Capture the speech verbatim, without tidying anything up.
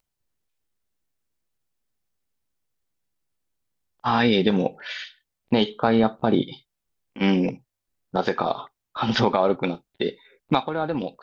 ああ、いえ、でも、ね、一回やっぱり、うん、なぜか肝臓が悪くなって、まあこれはでも